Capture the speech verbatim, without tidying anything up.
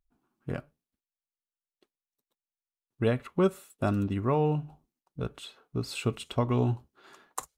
yeah, React with, then the role that this should toggle